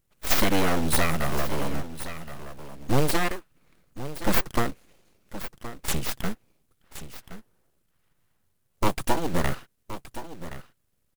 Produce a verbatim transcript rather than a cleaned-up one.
seria usata al lavoro. Mangiare, porto, fista, fista, ottobre, ottobre,